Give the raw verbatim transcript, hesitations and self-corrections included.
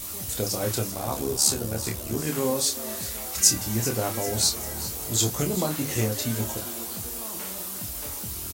auf der Seite Marvel Cinematic Universe. Ich zitiere daraus: So könne man die kreative